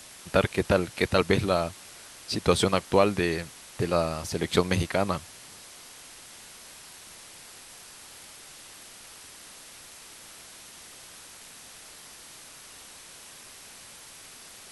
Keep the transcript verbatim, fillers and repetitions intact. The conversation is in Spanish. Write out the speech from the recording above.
Comentar qué tal, qué tal ves la situación actual de, de la selección mexicana.